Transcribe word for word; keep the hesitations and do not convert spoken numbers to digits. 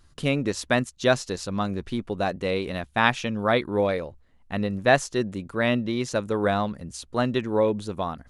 king dispensed justice among the people that day in a fashion right royal, and invested the grandees of the realm in splendid robes of honor.